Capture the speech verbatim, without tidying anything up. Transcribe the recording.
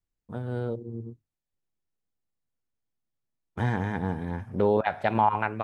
เอออ่าอ่าอ่าอ่าดูแบบจะมองกัน